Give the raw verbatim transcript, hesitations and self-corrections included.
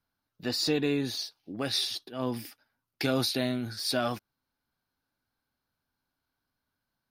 The cities west of coast and south